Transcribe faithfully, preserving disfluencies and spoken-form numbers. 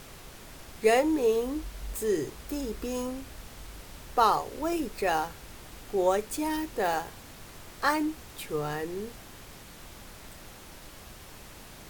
人民子弟兵，保卫着国家的安全。